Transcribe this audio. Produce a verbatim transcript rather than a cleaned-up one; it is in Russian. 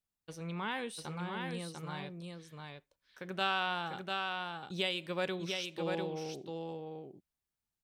занимаюсь, занимаюсь, она не знает. Она не знает. Когда, когда я ей говорю, я ей что... говорю, что